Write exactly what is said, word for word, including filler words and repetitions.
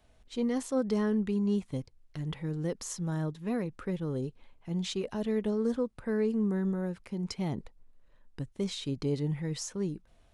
She nestled down beneath it, and her lips smiled very prettily, and she uttered a little purring murmur of content, but this she did in her sleep.